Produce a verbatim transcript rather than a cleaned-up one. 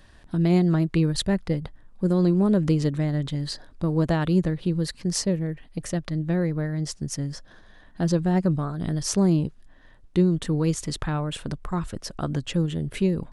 A man might be respected with only one of these advantages, but without either he was considered, except in very rare instances, as a vagabond and a slave, doomed to waste his powers for the profits of the chosen few.